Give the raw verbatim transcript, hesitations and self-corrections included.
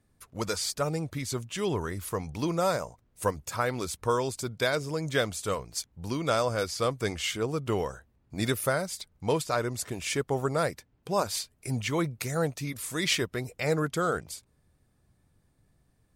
with a stunning piece of jewelry from Blue Nile. From timeless pearls to dazzling gemstones, Blue Nile has something she'll adore. Need it fast? Most items can ship overnight. Plus, enjoy guaranteed free shipping and returns.